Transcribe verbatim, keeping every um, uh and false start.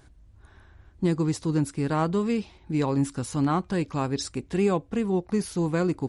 Njegovi studentski radovi, violinska sonata i klavirski trio privukli su veliku